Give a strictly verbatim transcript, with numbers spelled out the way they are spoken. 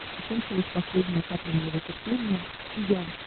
Закончилась последняя капля моего терпения, и я